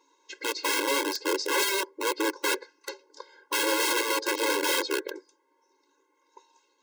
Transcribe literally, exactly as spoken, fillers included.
P T in this case, and making click. I'm going to type in the answer again.